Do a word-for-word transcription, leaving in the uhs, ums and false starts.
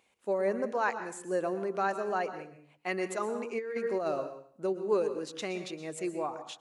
For in the blackness lit only by the lightning, and its own eerie glow, the wood was changing as he watched.